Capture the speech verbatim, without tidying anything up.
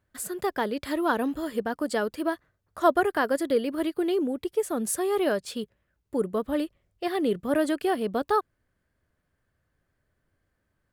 ଆସନ୍ତାକାଲିଠାରୁ ଆରମ୍ଭ ହେବାକୁ ଯାଉଥିବା ଖବରକାଗଜ ଡେଲିଭରୀକୁ ନେଇ ମୁଁ ଟିକେ ସଂଶୟରେ ଅଛି। ପୂର୍ବଭଳି ଏହା ନିର୍ଭରଯୋଗ୍ୟ ହେବ ତ?